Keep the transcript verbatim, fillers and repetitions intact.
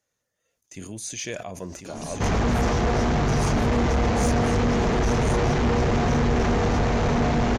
Die russische Avantgarde